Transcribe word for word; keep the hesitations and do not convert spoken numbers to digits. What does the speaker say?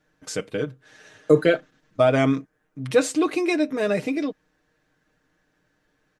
accepted. Okay. But um, just looking at it, man, I think it'll